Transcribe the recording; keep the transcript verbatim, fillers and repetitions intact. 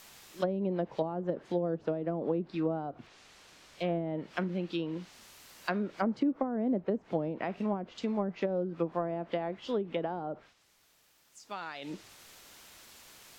laying in the closet floor so I don't wake you up. And I'm thinking, I'm I'm too far in at this point. I can watch two more shows before I have to actually get up. It's fine.